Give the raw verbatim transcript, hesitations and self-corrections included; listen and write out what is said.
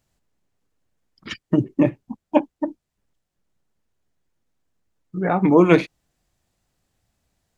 يا عم قول له